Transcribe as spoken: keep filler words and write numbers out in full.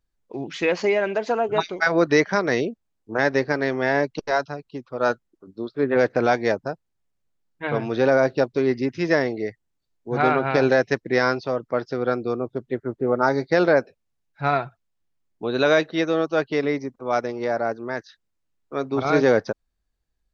वो श्रेयस अय्यर अंदर चला गया हाँ, तो। मैं वो देखा नहीं। मैं देखा नहीं, मैं क्या था कि थोड़ा दूसरी जगह चला गया था। तो हाँ मुझे लगा कि अब तो ये जीत ही जाएंगे। वो हाँ दोनों खेल हाँ रहे थे, प्रियांश और परसिवरन, दोनों फिफ्टी फिफ्टी बना के खेल रहे थे। हाँ मुझे लगा कि ये दोनों तो अकेले ही जितवा देंगे यार आज मैच। तो मैं दूसरी हाँ। जगह चला।